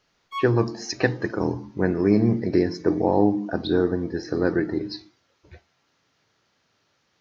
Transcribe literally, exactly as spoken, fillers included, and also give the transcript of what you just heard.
She looked skeptical when leaning against the wall observing the celebrities.